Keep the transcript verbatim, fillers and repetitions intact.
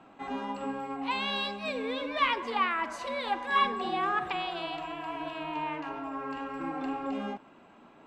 取个名。